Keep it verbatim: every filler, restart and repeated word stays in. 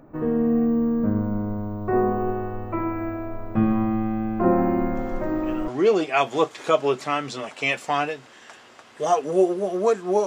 Really, I've looked a couple of times and I can't find it. What, what, what, what